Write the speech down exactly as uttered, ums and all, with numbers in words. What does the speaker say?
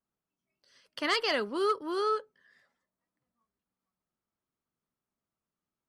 Can I get a woot woot?